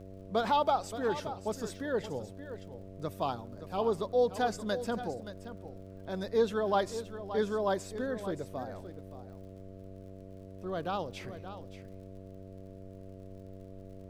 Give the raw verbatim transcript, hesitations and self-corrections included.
But how about spiritual? What's the spiritual defilement? How was the Old Testament temple and the Israelites Israelites spiritually defiled? Through idolatry.